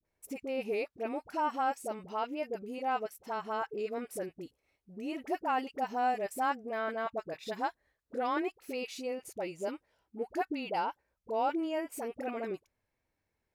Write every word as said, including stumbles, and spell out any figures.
स्थितेः प्रमुखाः सम्भाव्यगभीरावस्थाः एवं सन्ति दीर्घकालिकः रसाज्ञानापकर्षः, क्रानिक् फेशियल् स्पैजम्, मुखपीडा, कॉर्नियल् संक्रमणमिति।